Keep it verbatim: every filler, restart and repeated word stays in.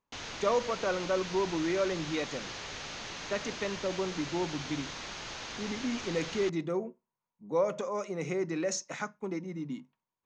jawpotal ngal goobo wiyole ngiyaten tati pentagon ɗi goobo giri ɗiɗi ɗi ina keedi dow gooto o ina heedi les e hakkunde ɗiɗi ɗi